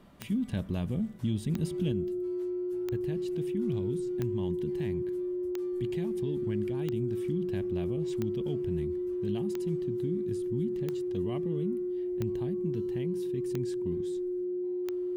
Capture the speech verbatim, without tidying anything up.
fuel tap lever using a splint. Attach the fuel hose and mount the tank. Be careful when guiding the fuel tap lever through the opening. The last thing to do is reattach the rubber ring and tighten the tank's fixing screws.